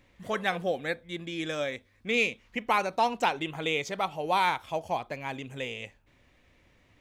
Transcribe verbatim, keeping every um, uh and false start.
คนอย่างผมเนี่ยยินดีเลยนี่พี่ปาจะต้องจัดริมทะเลใช่ป่ะเพราะว่าเขาขอแต่งงานริมทะเล